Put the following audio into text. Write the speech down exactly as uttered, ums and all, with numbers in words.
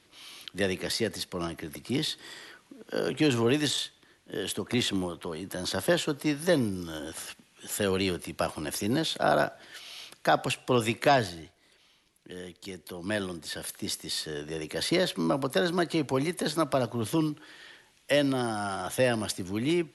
διαδικασία της προανακριτικής. Ο κ. Βορίδης στο κλείσιμο το ήταν σαφές ότι δεν θεωρεί ότι υπάρχουν ευθύνες, άρα κάπως προδικάζει και το μέλλον της αυτής της διαδικασίας, με αποτέλεσμα και οι πολίτες να παρακολουθούν ένα θέαμα στη Βουλή